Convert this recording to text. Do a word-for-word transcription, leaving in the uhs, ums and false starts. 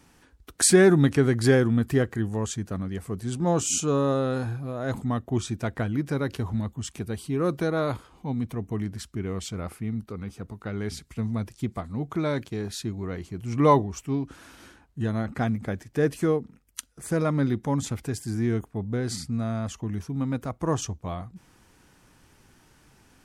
Ξέρουμε και δεν ξέρουμε τι ακριβώς ήταν ο διαφωτισμός. Έχουμε ακούσει τα καλύτερα και έχουμε ακούσει και τα χειρότερα. Ο Μητροπολίτης Πειραιώς Σεραφείμ τον έχει αποκαλέσει πνευματική πανούκλα και σίγουρα είχε τους λόγους του για να κάνει κάτι τέτοιο. Θέλαμε λοιπόν σε αυτές τις δύο εκπομπές να ασχοληθούμε με τα πρόσωπα